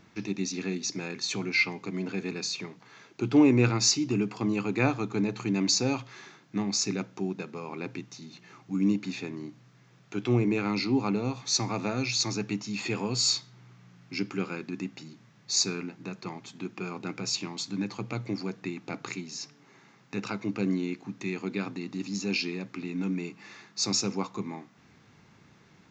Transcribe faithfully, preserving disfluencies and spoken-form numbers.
Je t'ai désiré, Ismaël, sur-le-champ, comme une révélation. Peut-on aimer ainsi, dès le premier regard, reconnaître une âme sœur? Non, c'est la peau d'abord, l'appétit, ou une épiphanie. Peut-on aimer un jour, alors, sans ravage, sans appétit féroce? Je pleurais de dépit, seul, d'attente, de peur, d'impatience, de n'être pas convoitée, pas prise, d'être accompagnée, écoutée, regardée, dévisagée, appelée, nommée, sans savoir comment.